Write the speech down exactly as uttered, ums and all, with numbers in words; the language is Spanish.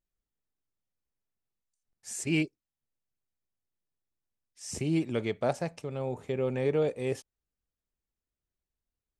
Sí, sí, lo que pasa es que un agujero negro es